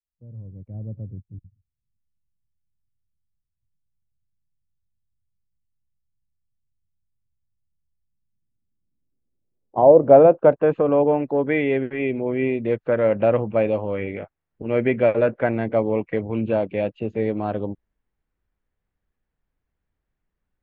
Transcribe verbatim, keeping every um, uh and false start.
फिर होगा क्या बता देती हूँ। और गलत करते सो लोगों को भी ये भी मूवी देखकर डर हो पैदा होएगा। उन्हें भी गलत करने का बोल के भूल जाके अच्छे से मार्ग